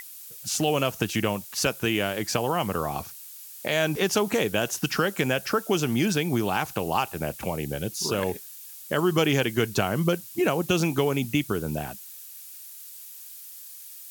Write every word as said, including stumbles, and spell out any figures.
slow enough that you don't set the uh, accelerometer off. And it's okay. That's the trick. And that trick was amusing. We laughed a lot in that twenty minutes. Right. So everybody had a good time. But, you know, it doesn't go any deeper than that.